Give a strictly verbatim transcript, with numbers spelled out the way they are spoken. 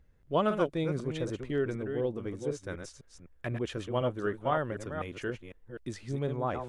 One of the things which has appeared in the world of existence, and which is one of the requirements of nature, is human life.